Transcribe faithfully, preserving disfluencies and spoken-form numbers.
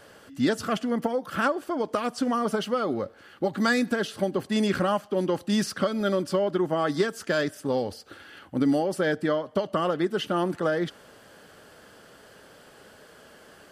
Jetzt kannst du dem Volk helfen, das dazumals hast wollen. Wo gemeint hast, es kommt auf deine Kraft und auf dein Können und so drauf an. Jetzt geht's los. Und der Mose hat ja totalen Widerstand geleistet.